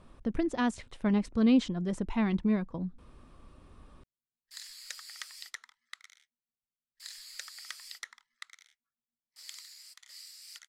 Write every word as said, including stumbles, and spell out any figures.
The prince asked for an explanation of this apparent miracle.